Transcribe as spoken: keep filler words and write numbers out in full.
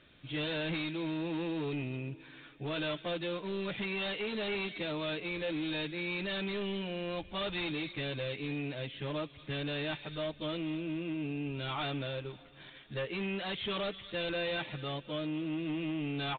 جاهلون ولقد أوحي إليك وإلى الذين من قبلك لئن أشركت ليحبطن عملك لئن أشركت ليحبطن